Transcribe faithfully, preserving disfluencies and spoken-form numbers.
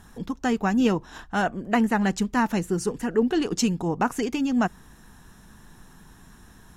thuốc tây quá nhiều, à, đành rằng là chúng ta phải sử dụng theo đúng cái liệu trình của bác sĩ. Thế nhưng mà